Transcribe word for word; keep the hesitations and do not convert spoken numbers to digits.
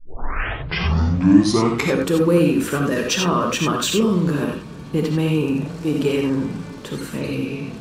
Intruders are kept away from their charge much longer. It may begin to fade.